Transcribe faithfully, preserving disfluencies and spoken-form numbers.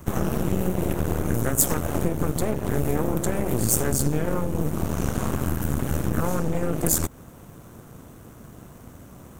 That's what people did in the old days. There's no, no one knew this.